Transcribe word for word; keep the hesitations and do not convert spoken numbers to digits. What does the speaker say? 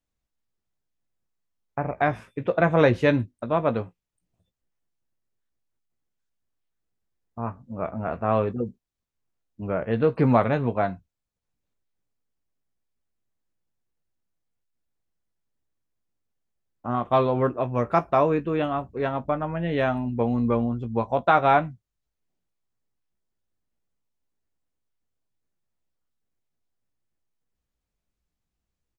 R F itu Revelation atau apa tuh? Ah, nggak nggak tahu itu. Nggak, itu game warnet bukan? Ah, kalau World of Warcraft tahu itu yang ap- yang apa namanya yang bangun-bangun sebuah kota kan?